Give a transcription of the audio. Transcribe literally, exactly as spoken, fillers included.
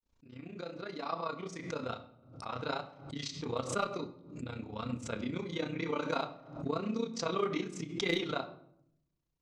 ನಿಮ್ಗಂದ್ರ ಯಾವಾಗ್ಲೂ ಸಿಗ್ತದ. ಆದ್ರ ಇಷ್ಟು ವರ್ಷಾತು ನಂಗ್ ಒಂದ್ಸಲಿನೂ ಈ ಅಂಗಡಿ ಒಳಗ ಒಂದು ಚಲೋ ಡೀಲ್ ಸಿಕ್ಕೇ ಇಲ್ಲ.